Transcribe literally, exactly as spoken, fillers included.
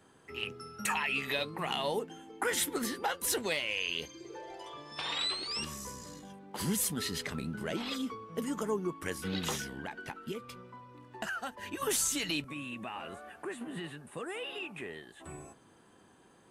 Tiger growl. Christmas is months away. Christmas is coming, Gray. Have you got all your presents wrapped up yet? You silly bee buzz. Christmas isn't for ages.